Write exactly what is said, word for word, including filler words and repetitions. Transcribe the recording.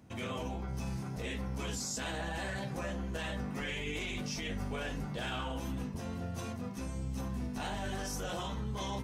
Go. It was sad when that great ship went down, as the humble